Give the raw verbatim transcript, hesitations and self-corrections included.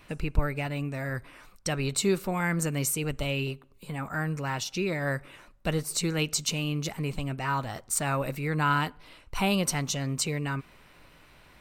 that people are getting their W two forms and they see what they, you know, earned last year, but it's too late to change anything about it. So if you're not paying attention to your number,